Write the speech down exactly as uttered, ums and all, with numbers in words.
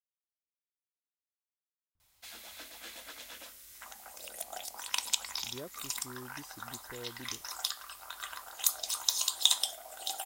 Dua kusuu bi si bepɔw bi do.